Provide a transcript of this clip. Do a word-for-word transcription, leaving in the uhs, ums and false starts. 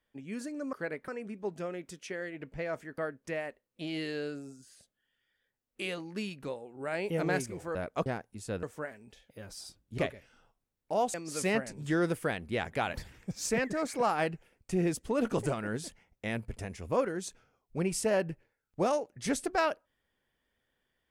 Using the credit money people donate to charity to pay off your card debt is illegal, right? Illegal. I'm asking for that. Okay. Yeah, you said a friend. Yes. Okay. okay. Also, the Sant- friend. You're the friend. Yeah, got it. Santos lied to his political donors and potential voters when he said, well, just about